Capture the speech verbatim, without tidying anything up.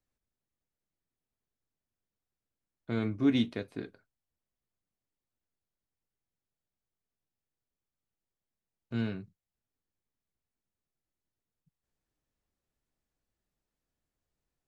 うん、ブリってやつ。うん。